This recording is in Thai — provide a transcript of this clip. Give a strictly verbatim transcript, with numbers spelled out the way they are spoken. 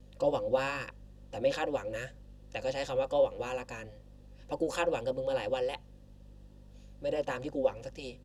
ก็หวังว่าแต่ไม่คาดหวังนะแต่ก็ใช้คำว่าก็หวังว่าละกันเพราะกูคาดหวังกับมึงมาหลายวันแล้วไม่ได้ตามที่กูหวังสักที